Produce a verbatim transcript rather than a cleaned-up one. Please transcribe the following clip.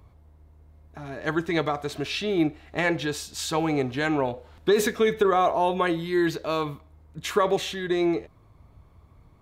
uh, everything about this machine and just sewing in general. Basically, throughout all my years of troubleshooting